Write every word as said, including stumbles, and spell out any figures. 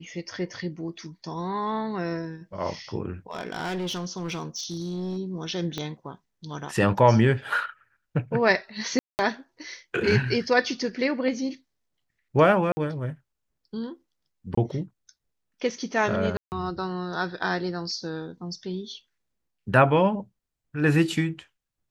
Il fait très très beau tout le temps. euh, Oh, cool. voilà, les gens sont gentils. Moi, j'aime bien, quoi. Voilà. C'est encore mieux. Ouais, c'est ça. Et, et toi, tu te plais au Brésil? Ouais, ouais, ouais, ouais. Hmm. Beaucoup. Qu'est-ce qui t'a amené Euh, dans, dans- à, à aller dans ce, dans ce pays? D'abord, les études.